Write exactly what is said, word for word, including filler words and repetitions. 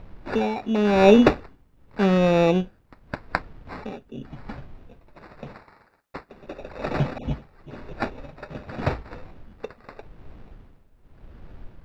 get my um